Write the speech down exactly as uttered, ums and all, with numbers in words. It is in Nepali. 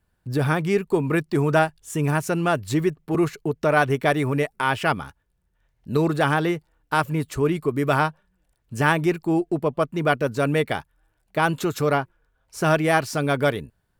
जहाँगिरको मृत्यु हुँदा सिंहासनमा जीवित पुरुष उत्तराधिकारी हुने आशामा नुरजहाँले आफ्नी छोरीको विवाह जहाँगिरको उपपत्नीबाट जन्मेका कान्छो छोरा सहरयारसँग गरिन्।